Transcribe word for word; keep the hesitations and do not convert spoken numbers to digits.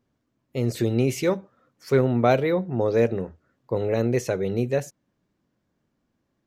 En su inicio, fue un barrio moderno, con grandes avenidas.